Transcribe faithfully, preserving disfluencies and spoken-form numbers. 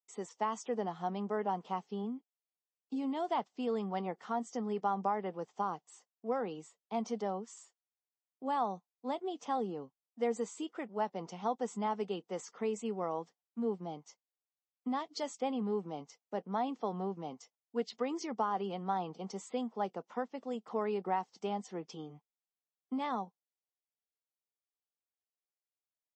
is faster than a hummingbird on caffeine? You know that feeling when you're constantly bombarded with thoughts, worries, and to dose? Well, let me tell you, there's a secret weapon to help us navigate this crazy world: movement. Not just any movement, but mindful movement, which brings your body and mind into sync like a perfectly choreographed dance routine. Now,